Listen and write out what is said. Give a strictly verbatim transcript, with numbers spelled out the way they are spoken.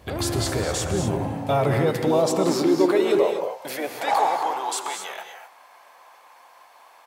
Стискає спину. Аргет пластир з лідокаїном. Від дикого болю у спині.